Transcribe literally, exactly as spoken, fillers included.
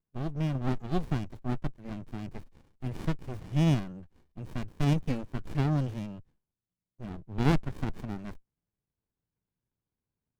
The old man went over to walk up to the unconscious and shook his hand and said, "Thank you for challenging, you know, your perception on this